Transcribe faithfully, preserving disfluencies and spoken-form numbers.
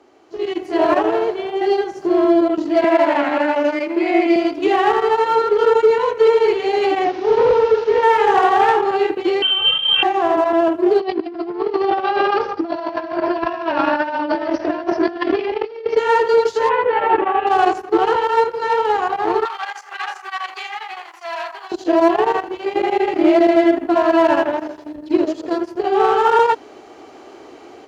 Перед батюшком